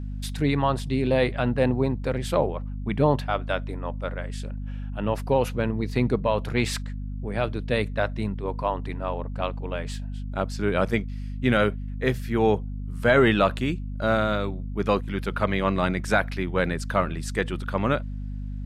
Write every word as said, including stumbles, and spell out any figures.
three months delay and then winter is over. We don't have that in operation. And of course, when we think about risk, we have to take that into account in our calculations. Absolutely. I think, you know, if you're very lucky uh, with Olkiluoto coming online exactly when it's currently scheduled to come on it,